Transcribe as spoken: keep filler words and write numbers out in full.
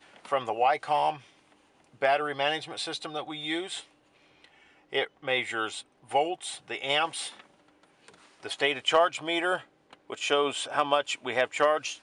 from the Wycom battery management system that we use. It measures volts, the amps, the state of charge meter, which shows how much we have charged